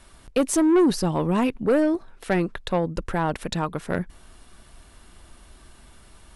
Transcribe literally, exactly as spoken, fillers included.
"It's a moose, all right, Will," Frank told the proud photographer.